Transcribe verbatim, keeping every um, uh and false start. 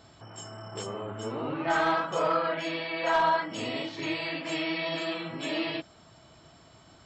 করুণা করিয়া নিশিদিন